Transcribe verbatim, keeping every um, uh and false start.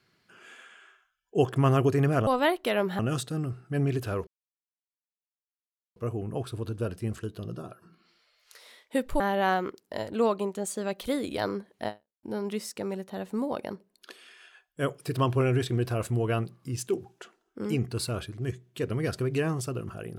Och man har gått in i Mellanöstern med en militär operation och också fått ett väldigt inflytande där. Hur på den äh, lågintensiva krigen, äh, den ryska militära förmågan? Ja, tittar man på den ryska militära förmågan i stort, mm. inte särskilt mycket. De är ganska begränsade, de här